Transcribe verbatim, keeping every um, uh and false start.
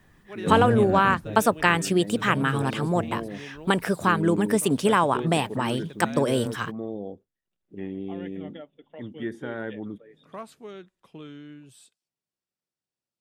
เพราะเรารู้ว่าประสบการณ์ชีวิตที่ผ่านมาของเราทั้งหมดอ่ะมันคือความรู้มันคือสิ่งที่เราอ่ะแบกไว้กับตัวเองค่ะ